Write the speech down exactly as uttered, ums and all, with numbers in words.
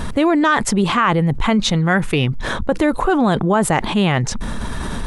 They were not to be had in the pension Murphy, but their equivalent was at hand.